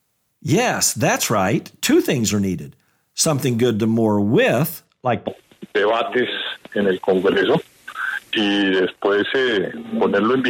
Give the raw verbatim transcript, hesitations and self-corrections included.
Yes, that's right. Two things are needed. Something good to moor with, like... Debates en el Congreso y después eh, ponerlo en